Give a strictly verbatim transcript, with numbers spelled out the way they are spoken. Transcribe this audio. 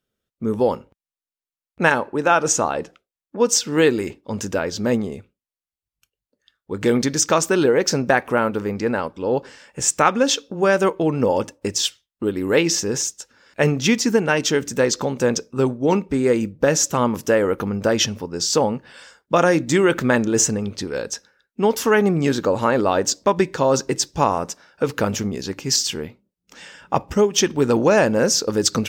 move on. Now, with that aside, what's really on today's menu? We're going to discuss the lyrics and background of Indian Outlaw, establish whether or not it's really racist, and due to the nature of today's content, there won't be a best time of day recommendation for this song, but I do recommend listening to it, not for any musical highlights, but because it's part of country music history. Approach it with awareness of its controversial